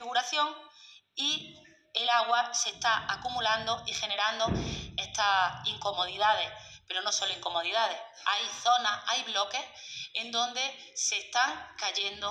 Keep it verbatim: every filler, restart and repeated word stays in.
configuración y el agua se está acumulando y generando estas incomodidades, pero no solo incomodidades, hay zonas, hay bloques en donde se están cayendo